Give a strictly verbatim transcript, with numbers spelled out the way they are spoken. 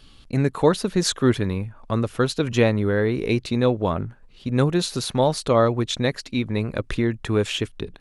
In the course of his scrutiny, on the first of January eighteen oh one, he noticed the small star which next evening appeared to have shifted.